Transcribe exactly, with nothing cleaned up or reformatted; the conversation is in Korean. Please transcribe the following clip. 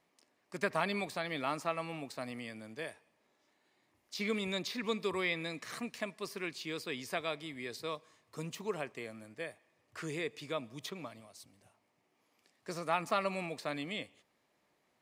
그때 담임 목사님이 란살로몬 목사님이었는데 지금 있는 칠 번 도로에 있는 큰 캠퍼스를 지어서 이사가기 위해서 건축을 할 때였는데 그 해 비가 무척 많이 왔습니다. 그래서 란살로몬 목사님이